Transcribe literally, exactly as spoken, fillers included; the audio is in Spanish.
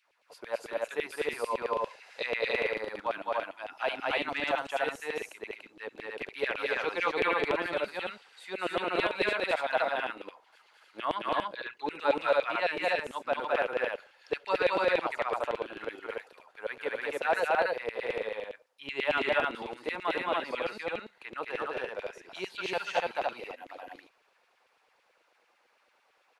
voy a hacer precio, eh, bueno, bueno, hay, hay menos chances de que, de, de, de que pierda. Yo creo, creo que con una inversión, si uno no pierde, ya está ganando, ¿no? ¿no? El punto de partida es no perder. Después vemos qué pasa con el resto, pero hay que empezar eh, ideando un tema de inversión que no te debe perder. Y eso ya está bien para mí.